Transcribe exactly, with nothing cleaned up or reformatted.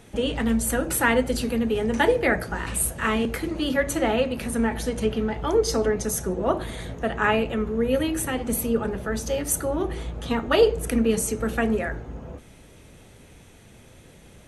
And I'm so excited that you're going to be in the Buddy Bear class. I couldn't be here today because I'm actually taking my own children to school, but I am really excited to see you on the first day of school. Can't wait. It's going to be a super fun year.